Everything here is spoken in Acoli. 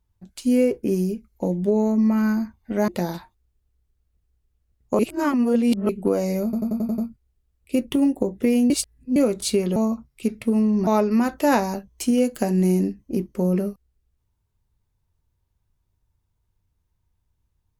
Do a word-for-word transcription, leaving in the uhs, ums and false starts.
tye i obwo ma rata oyangoli gweyo ki tung kupiny nyo celo ki tung pol matar tye ka nen i polo.